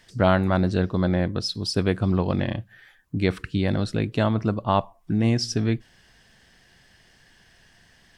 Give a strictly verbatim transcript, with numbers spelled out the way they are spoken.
brand manager को मैंने बस वो सिविक हम लोगों ने गिफ्ट किया ना, उस लाइक क्या मतलब आपने सिविक